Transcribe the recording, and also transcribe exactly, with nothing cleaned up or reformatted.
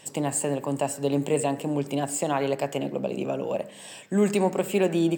in essere nel contesto delle imprese anche multinazionali e le catene globali di valore. L'ultimo profilo di, di